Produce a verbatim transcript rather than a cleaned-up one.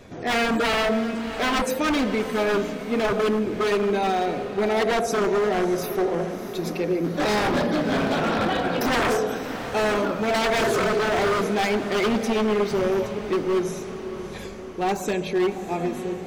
And um, and it's funny because, you know, when when uh, when I got sober, I was four. Just kidding. Um, close. Um, when I got sober, I was nine, eighteen years old. It was last century, obviously.